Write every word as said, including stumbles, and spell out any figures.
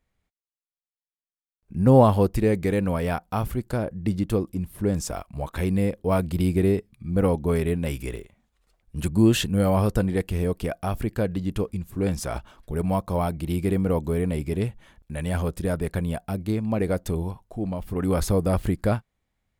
No ahotire ngerenwa ya Africa Digital Influencer mwaka-inĩ wa ngiri igĩrĩ mĩrongo ĩrĩ na igĩrĩ. Njugush niwe wahotanire kĩheo kĩa Africa Digital Influencer kũrĩ mwaka wa ngiri igĩrĩ mĩrongo ĩrĩ na igĩrĩ na nĩ ahotire athekania angĩ marĩ gatũ kuma bũrũri wa South Africa,